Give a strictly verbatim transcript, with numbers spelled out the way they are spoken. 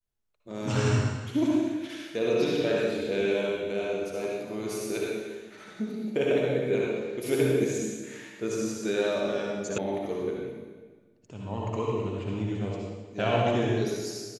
Ähm, ja, natürlich weiß ich, äh, wer der zweitgrößte Berg der Welt ist. Das ist der, ähm, der Mount Godwin. Der Mount Godwin habe ich noch nie gehört. Ja, Ja, okay. es ist